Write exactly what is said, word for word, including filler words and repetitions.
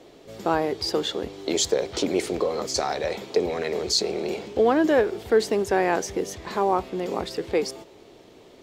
by it socially. It used to keep me from going outside. I didn't want anyone seeing me. Well, one of the first things I ask is how often they wash their face.